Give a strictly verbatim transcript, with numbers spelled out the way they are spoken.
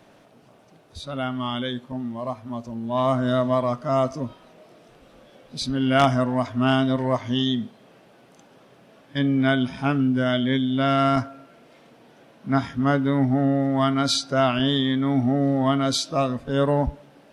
السلام عليكم ورحمة الله وبركاته. بسم الله الرحمن الرحيم. إن الحمد لله نحمده ونستعينه ونستغفره